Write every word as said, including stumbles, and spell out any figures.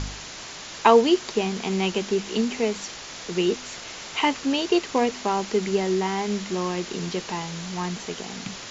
A weekend and negative interest rates have made it worthwhile to be a landlord in Japan once again.